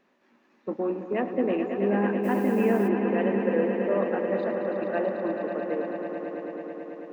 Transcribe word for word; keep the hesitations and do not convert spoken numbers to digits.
Su publicidad televisiva ha tendido a vincular el producto a playas tropicales con cocotero.